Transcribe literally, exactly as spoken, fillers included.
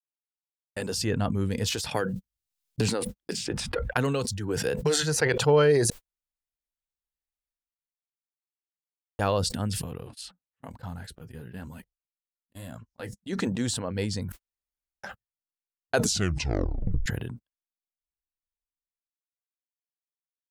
and to see it not moving, it's just hard. There's no, it's, it's, I don't know what to do with it. Was it just like a toy? Is Dallas Dunn's photos from ConExpo the other day. I'm like, damn, like you can do some amazing at the same time. Traded.